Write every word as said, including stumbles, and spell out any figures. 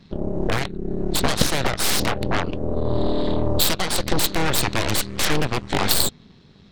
Right? So let's say that's step one. So that's a conspiracy that is kind of obvious.